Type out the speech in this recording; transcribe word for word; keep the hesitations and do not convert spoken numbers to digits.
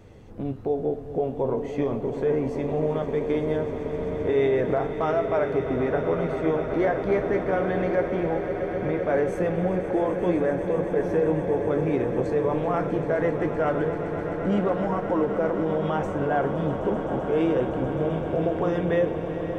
un poco con corrupción. Entonces hicimos una pequeña eh, raspada para que tuviera conexión, y aquí este cable negativo me parece muy corto y va a entorpecer un poco el giro. Entonces vamos a quitar este cable y vamos a colocar uno más larguito, ok. Aquí como, como pueden ver,